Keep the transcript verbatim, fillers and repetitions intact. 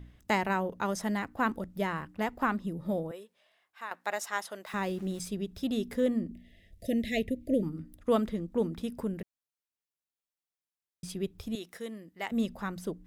แต่เราเอาชนะความอดอยากและความหิวโหยหากประชาชนไทยมีชีวิตที่ดีขึ้นคนไทยทุกกลุ่มรวมถึงกลุ่มที่คุณมีชีวิตที่ดีขึ้นและมีความสุข